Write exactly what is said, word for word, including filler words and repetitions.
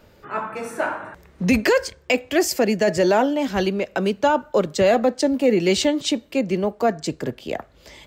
आपके साथ। दिग्गज एक्ट्रेस फरीदा जलाल ने हाल ही में अमिताभ और जया बच्चन के रिलेशनशिप के दिनों का जिक्र किया।